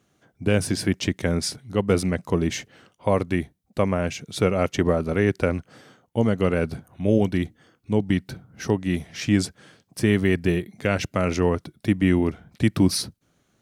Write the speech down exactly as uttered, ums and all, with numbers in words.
Dancy Sweet Chickens, Gabez McCollish, Hardy, Tamás, Sir Archibald a réten, Omega Red, Módi, Nobit, Sogi, Siz, cé vé dé, Gáspár Zsolt, Tibiur, Titus,